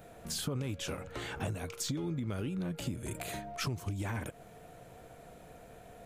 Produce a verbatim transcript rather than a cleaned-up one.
for Nature, eine Aktion, die Marina Kiewig schon vor Jahren